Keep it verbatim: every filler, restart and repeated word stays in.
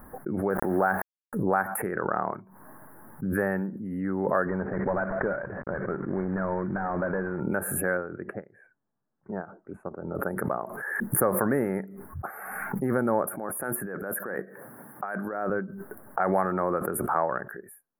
with less lactate around, then you are going to think, well, that's good, right? But we know now that isn't necessarily the case. Yeah, just something to think about. So for me, even though it's more sensitive, that's great. I'd rather, I want to know that there's a power increase.